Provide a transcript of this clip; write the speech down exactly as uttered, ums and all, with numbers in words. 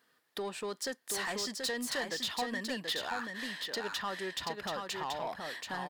多说，这才是真正的超能力者啊！这个超就是钞票的钞，那